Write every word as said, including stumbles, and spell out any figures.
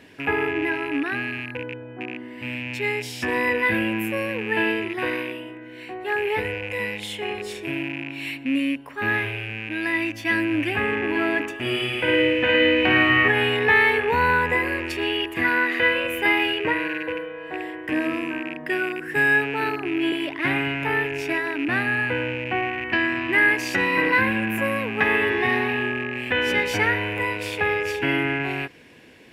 烦恼吗？这是来自未来遥远的事情，你快来讲给我听。未来我的吉他还在吗？狗狗和猫咪爱打架吗？那些来自未来小小的事情。